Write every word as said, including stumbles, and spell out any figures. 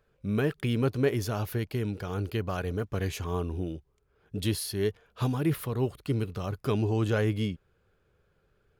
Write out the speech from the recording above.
میں قیمت میں اضافے کے امکان کے بارے میں پریشان ہوں جس سے ہماری فروخت کی مقدار کم ہو جائے گی۔